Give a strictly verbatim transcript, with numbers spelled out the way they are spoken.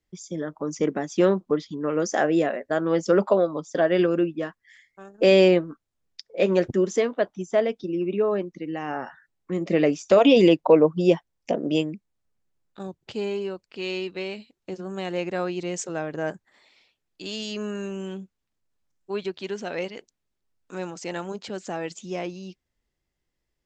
pues, en la conservación, por si no lo sabía, ¿verdad? No es solo como mostrar el oro y ya. Ajá. Eh, en el tour se enfatiza el equilibrio entre la, entre la historia y la ecología también. Ok, ok, ve, eso me alegra oír eso, la verdad. Y, mm, uy, yo quiero saber, me emociona mucho saber si hay